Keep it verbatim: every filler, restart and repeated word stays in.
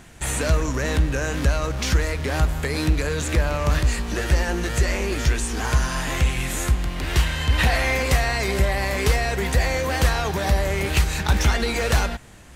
Surrender, no trigger, fingers go, living the dangerous life. Hey, hey, hey, every day when I wake, I'm trying to get up.